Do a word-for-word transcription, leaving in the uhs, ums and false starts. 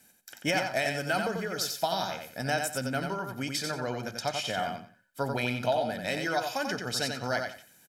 Yeah, yeah and, and the, the number, number here is five, and that's, that's the number of weeks in a row with a touchdown for Wayne Gallman. And you're one hundred percent correct.